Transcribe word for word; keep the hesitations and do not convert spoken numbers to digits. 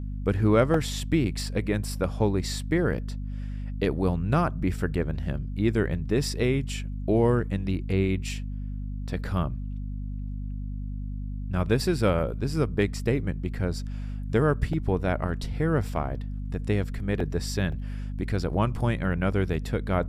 But whoever speaks against the Holy Spirit, it will not be forgiven him, either in this age or in the age to come. Now, this is a this is a big statement, because there are people that are terrified that they have committed this sin, because at one point or another they took God's